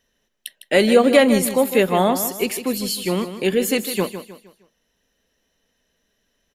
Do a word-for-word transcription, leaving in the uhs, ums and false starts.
Elle y organise conférences, expositions et réceptions.